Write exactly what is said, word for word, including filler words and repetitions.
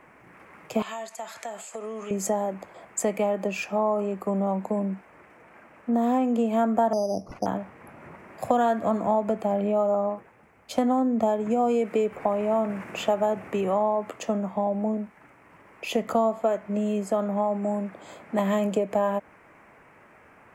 که هر تخته فرو ریزد ز گردش‌های گوناگون. نهنگی هم برآرد سر، خورد آن آب دریا را، چنان دریای بی پایان شود بی آب چون هامون. شکافد نیز آن هامون نهنگ بحر